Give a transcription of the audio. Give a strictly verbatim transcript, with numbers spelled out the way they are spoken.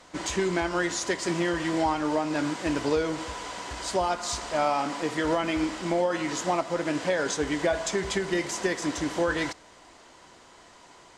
Two memory sticks in here, you want to run them in the blue slots. Um, if you're running more, you just want to put them in pairs. So if you've got two two gig sticks and two four gig